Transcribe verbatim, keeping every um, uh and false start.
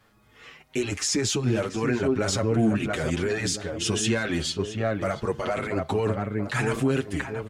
El exceso de ardor en la plaza pública y redes sociales para propagar rencor cala fuerte.